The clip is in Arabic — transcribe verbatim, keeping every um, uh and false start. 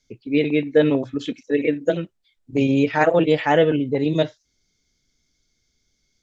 كبير جدا وفلوسه كتير جدا، بيحاول يحارب الجريمة